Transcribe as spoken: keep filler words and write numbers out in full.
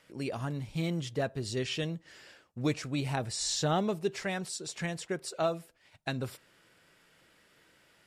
unhinged deposition, which we have some of the trans- transcripts of, and the